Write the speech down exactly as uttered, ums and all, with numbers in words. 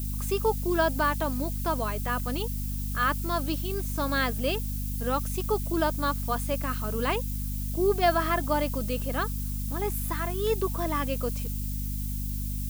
रक्सीको कुलतबाट मुक्त भए तापनि आत्मविहीन समाजले रक्सीको कुलतमा फँसेकाहरूलाई कुव्यवहार गरेको देखेर मलाई साह्रै दुःख लागेको थियो।